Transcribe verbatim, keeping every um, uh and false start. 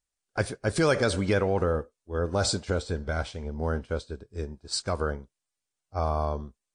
I, f- I feel like as we get older, we're less interested in bashing and more interested in discovering. Um,